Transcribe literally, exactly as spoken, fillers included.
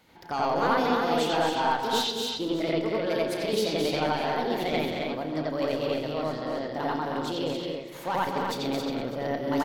Ca oamenii măișoară artiști, dintre lucrurile scrise de perioada, indiferent, vorbim de poezie, de proză, dramaturgie, foarte puține, mai